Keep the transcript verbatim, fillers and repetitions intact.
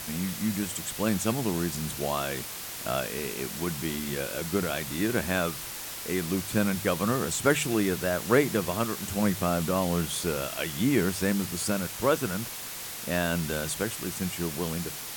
I mean, you, you just explained some of the reasons why uh, it, it would be a good idea to have a lieutenant governor, especially at that rate of one hundred twenty-five dollars uh, a year, same as the Senate president, and uh, especially since you're willing to